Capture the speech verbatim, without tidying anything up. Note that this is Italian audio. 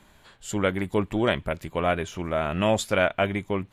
sull'agricoltura, in particolare sulla nostra agricoltura